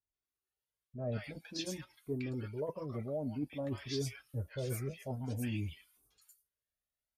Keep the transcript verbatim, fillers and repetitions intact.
Nei it lutsen kin men de blokken gewoan bypleistjerje en fervje of behingje.